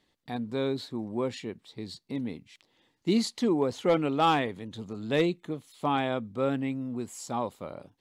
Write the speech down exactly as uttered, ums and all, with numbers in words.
and those who worshipped his image. These two were thrown alive into the lake of fire burning with sulfur.